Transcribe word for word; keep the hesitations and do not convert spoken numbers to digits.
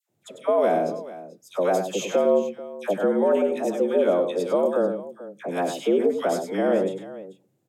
So as, so as to show that her mourning as a widow is over, and that she requests marriage,